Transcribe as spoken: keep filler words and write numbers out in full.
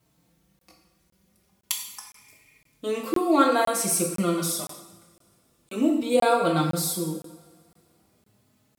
Nkuruwa nan sisi pono no so. Emu biara wɔ n'ahosuo.